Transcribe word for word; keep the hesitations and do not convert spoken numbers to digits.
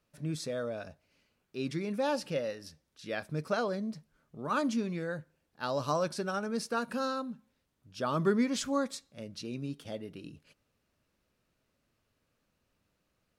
Nucera, Adrian Vasquez, Jeff McClelland, Ron Junior, Alcoholics Anonymous dot com, John Bermuda Schwartz, and Jamie Kennedy.